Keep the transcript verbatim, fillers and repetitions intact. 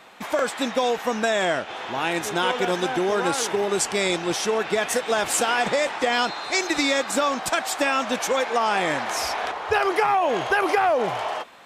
First and goal from there. Lions knocking on the door in a scoreless game. LeSure gets it left side, hit down, into the end zone. Touchdown, Detroit Lions. There we go! There we go!